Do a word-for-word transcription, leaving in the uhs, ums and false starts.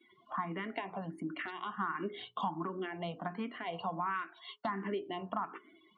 ภายด้านการผลิตสินค้าอาหารของโรงงานในประเทศไทยค่ะว่าการผลิตนั้นปลอด